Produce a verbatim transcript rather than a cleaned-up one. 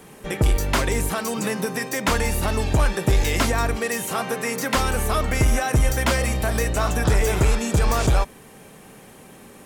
बड़े सानू निंद दे ते बड़े सानू भंड दे यार मेरे संत दे जबान सांभे यारियां ते मेरी थले दंद दे।